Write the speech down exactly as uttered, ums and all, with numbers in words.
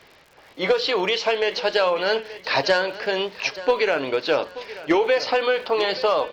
이것이 우리 삶에 찾아오는 가장 큰 축복이라는 거죠. 욥의 삶을 통해서